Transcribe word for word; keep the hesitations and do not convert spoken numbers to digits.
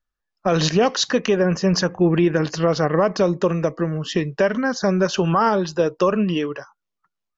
Els llocs que queden sense cobrir dels reservats al torn de promoció interna s'han de sumar als de torn lliure.